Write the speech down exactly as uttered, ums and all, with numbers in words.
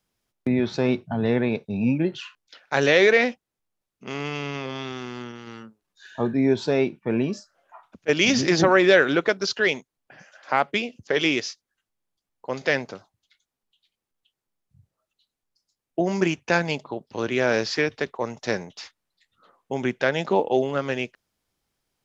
do you say alegre in English? Alegre. Mm. How do you say feliz? Feliz is already there. Look at the screen. Happy, feliz, contento. Un británico podría decirte content. Un británico o un americano.